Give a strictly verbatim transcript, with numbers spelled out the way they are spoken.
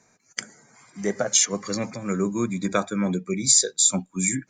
Des patchs représentant le logo du département de police sont cousus